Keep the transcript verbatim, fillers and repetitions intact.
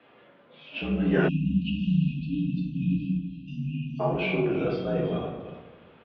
چون نگران آش رو به دست نیاورم.